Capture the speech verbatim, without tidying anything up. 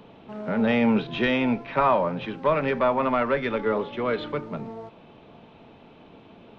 Her name's Jane Cowan. She's brought in here by one of my regular girls, Joyce Whitman.